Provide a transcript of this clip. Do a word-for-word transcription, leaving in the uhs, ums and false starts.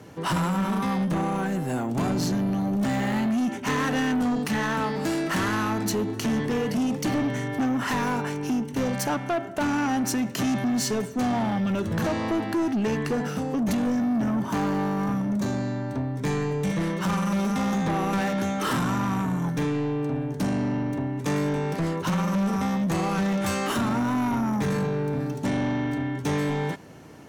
Ah, boy, there was an old man, he had an old cow. How to keep it, he didn't know how. He built up a barn to keep himself warm, and a cup of good liquor will do him no harm. Ah, boy, harm. Ah, boy, harm.